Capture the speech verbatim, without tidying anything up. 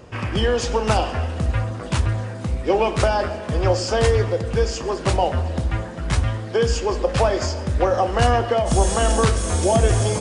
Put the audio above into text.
Years from now, you'll look back and you'll say that this was the moment. This was the place where America remembered what it means.